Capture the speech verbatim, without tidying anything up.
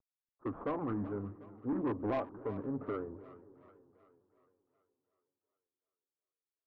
For some reason, we were blocked from entering.